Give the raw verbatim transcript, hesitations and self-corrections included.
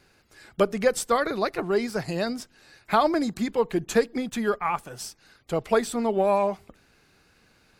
But to get started, I'd like a raise of hands. How many people could take me to your office, to a place on the wall,